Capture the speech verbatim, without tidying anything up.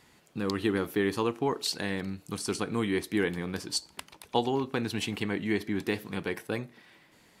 Now over here we have various other ports. Um, notice there's like no U S B or anything on this. It's, although when this machine came out, U S B was definitely a big thing.